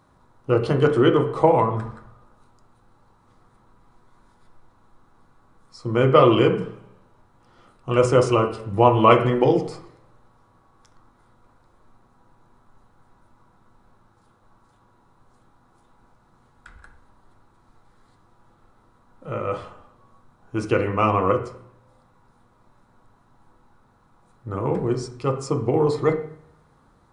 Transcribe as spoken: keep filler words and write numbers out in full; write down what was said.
I can get rid of Karn. So maybe I'll live. Unless he has like one lightning bolt. Uh, he's getting mana, right? No, he's got a Boros Rec.